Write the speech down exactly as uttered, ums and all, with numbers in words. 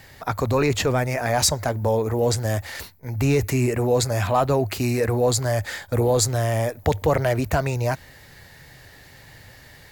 ako doliečovanie a ja som tak bol rôzne diety, rôzne hladovky, rôzne, rôzne podporné vitamíny.